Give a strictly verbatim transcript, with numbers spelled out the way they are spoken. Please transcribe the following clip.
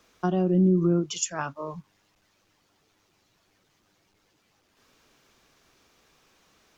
Sought out a new road to travel.